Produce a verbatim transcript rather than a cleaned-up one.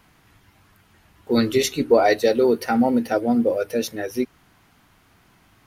گنجشکی با عجله و تمام توان به آتش نزدیک شد.